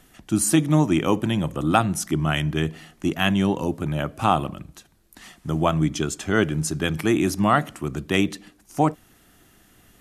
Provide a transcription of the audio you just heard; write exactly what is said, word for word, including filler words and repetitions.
to signal the opening of the Landsgemeinde, the annual open-air parliament. The one we just heard, incidentally, is marked with the date fourteen